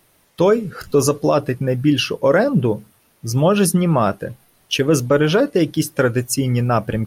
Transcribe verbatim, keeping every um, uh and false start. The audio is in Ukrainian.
Той, хто заплатить найбільшу оренду, зможе знімати. Чи ви збережете якісь традиційні напрямки